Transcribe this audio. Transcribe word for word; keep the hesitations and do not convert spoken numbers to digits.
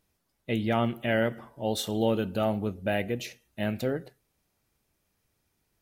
A young Arab, also loaded down with baggage, entered.